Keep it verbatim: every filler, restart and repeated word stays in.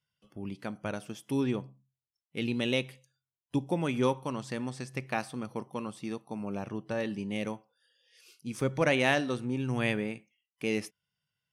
publican para su estudio. Elimelech, tú como yo conocemos este caso mejor conocido como la ruta del dinero, y fue por allá del dos mil nueve que